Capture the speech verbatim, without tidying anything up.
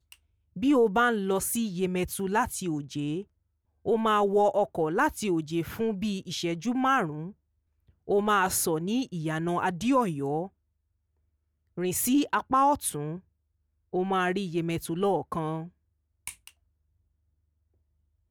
Bí o bá ń lọ sí Yemẹtu láti Òjé, o máa wọ ọkọ̀ láti Òjé fún bí ìṣẹ́jú márùn-ún. O máa sọ̀ ní ìyànà Adé-Ọ̀yọ́. Rìn sí apá ọ̀tún, o máa rí Yemẹtu lọ́ọ̀kan.